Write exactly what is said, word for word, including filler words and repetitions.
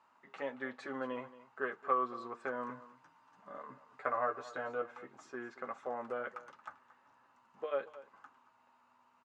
You can't do too many great poses with him. Um, kind of hard to stand up. If you can see, he's kind of falling back. But